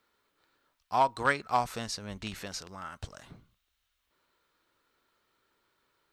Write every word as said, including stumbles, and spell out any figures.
All great offensive and defensive line play.